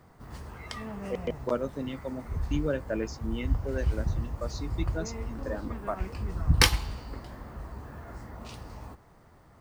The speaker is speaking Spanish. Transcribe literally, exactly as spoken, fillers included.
El acuerdo tenía como objetivo el establecimiento de relaciones pacíficas entre ambas partes.